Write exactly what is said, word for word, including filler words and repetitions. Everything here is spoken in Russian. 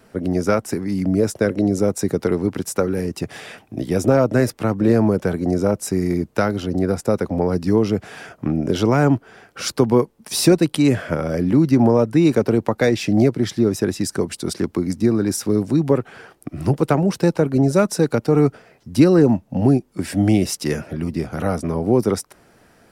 организации и местные организации, которые вы представляете. Я знаю, одна из проблем этой организации также недостаток молодежи. Желаем, чтобы все-таки люди молодые, которые пока еще не пришли во Всероссийское общество слепых, сделали свой выбор, ну, потому что это организация, которую делаем мы вместе, люди разного возраста.